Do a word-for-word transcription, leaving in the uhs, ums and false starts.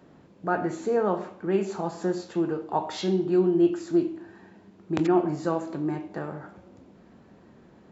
but the sale of racehorses through the auction due next week may not resolve the matter